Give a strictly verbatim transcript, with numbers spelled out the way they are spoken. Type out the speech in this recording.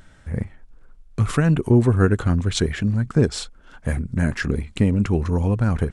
Okay. A friend overheard a conversation like this, and naturally came and told her all about it.